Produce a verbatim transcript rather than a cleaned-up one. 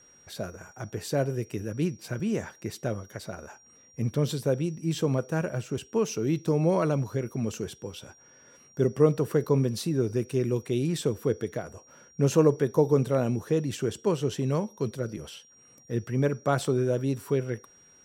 casada, a pesar de que David sabía que estaba casada. Entonces David hizo matar a su esposo y tomó a la mujer como su esposa. Pero pronto fue convencido de que lo que hizo fue pecado. No solo pecó contra la mujer y su esposo, sino contra Dios. El primer paso de David fue